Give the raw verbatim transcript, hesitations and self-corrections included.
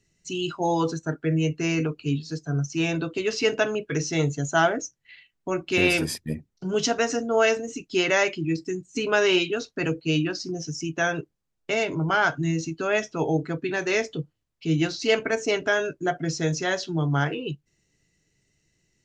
hijos, estar pendiente de lo que ellos están haciendo, que ellos sientan mi presencia, ¿sabes? Sí, sí, Porque sí. muchas veces no es ni siquiera de que yo esté encima de ellos, pero que ellos sí necesitan, eh, mamá, necesito esto, o ¿qué opinas de esto? Que ellos siempre sientan la presencia de su mamá ahí.